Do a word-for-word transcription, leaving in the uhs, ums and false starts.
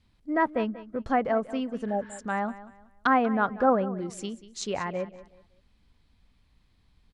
"Nothing," replied Elsie with an odd smile. "I am not going, Lucy," she added.